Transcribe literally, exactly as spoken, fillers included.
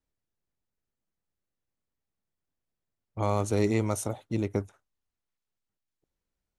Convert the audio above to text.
اه، زي ايه مثلا؟ احكي لي كده.